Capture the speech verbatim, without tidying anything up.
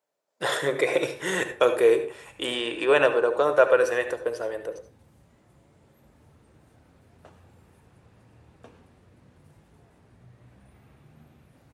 Ok, ok. Y, y bueno, pero ¿cuándo te aparecen estos pensamientos?